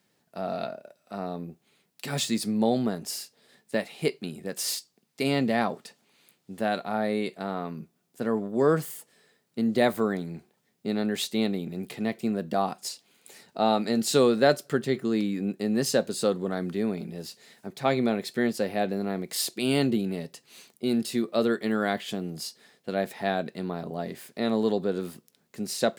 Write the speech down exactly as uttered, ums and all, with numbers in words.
uh, um, gosh, these moments that hit me, that stand out, that I um, that are worth endeavoring in understanding and connecting the dots. Um, and so that's particularly in, in this episode what I'm doing is I'm talking about an experience I had, and then I'm expanding it into other interactions that I've had in my life, and a little bit of concept